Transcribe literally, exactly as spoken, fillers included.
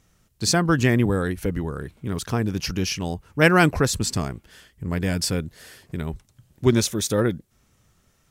December, January, February, you know, it's kind of the traditional, right around Christmas time. And my dad said, you know, when this first started,